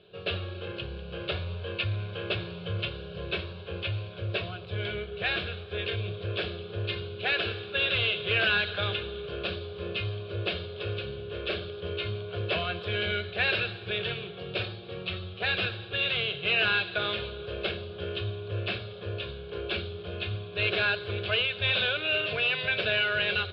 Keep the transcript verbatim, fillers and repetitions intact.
Got some crazy